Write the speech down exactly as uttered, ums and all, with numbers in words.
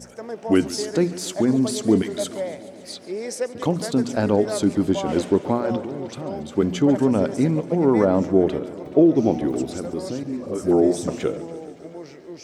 With State Swim swimming schools, constant adult supervision is required at all times when children are in or around water. All the modules have the same overall structure.